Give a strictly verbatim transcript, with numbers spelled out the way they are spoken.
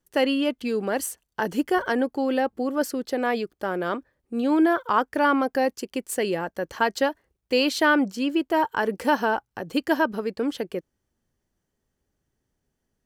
स्तरीय ट्यूमर्स्, अधिक अनुकूल पूर्वसूचनायुक्तानां, न्यून आक्रामक चिकित्सया तथा च तेषां जीवित अर्घः अधिकः भवितुं शक्यते।